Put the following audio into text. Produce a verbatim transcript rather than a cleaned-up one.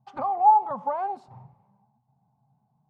It's no longer, friends.